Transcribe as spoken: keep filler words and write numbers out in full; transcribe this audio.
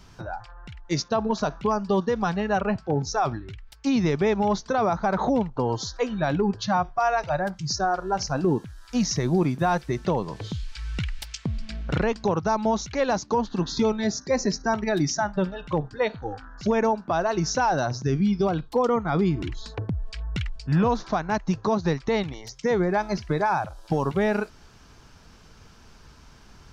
Estamos actuando de manera responsable y debemos trabajar juntos en la lucha para garantizar la salud y seguridad de todos. Recordamos que las construcciones que se están realizando en el complejo fueron paralizadas debido al coronavirus. Los fanáticos del tenis deberán esperar por ver